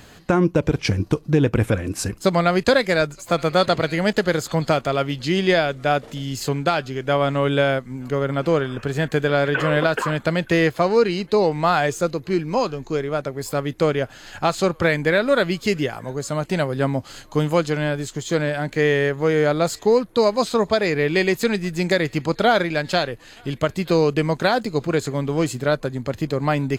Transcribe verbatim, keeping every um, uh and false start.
ottanta per cento delle preferenze. Insomma, una vittoria che era stata data praticamente per scontata alla vigilia, dati i sondaggi che davano il governatore, il presidente della regione Lazio nettamente favorito, ma è stato più il modo in cui è arrivata questa vittoria a sorprendere. Allora vi chiediamo, questa mattina vogliamo coinvolgere nella discussione anche voi all'ascolto, a vostro parere l'elezione di Zingaretti potrà rilanciare il Partito Democratico oppure secondo voi si tratta di un partito ormai in declino?